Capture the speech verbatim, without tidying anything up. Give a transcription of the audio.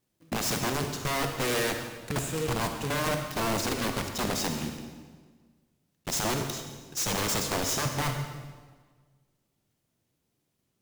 La seconde fois est que feras-toi pour oser t'impartir dans cette vie? Et cinq s'adresse à soi simple.